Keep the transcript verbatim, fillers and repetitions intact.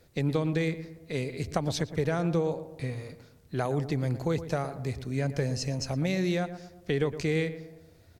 en donde eh, estamos esperando eh, la última encuesta de estudiantes de enseñanza media, pero que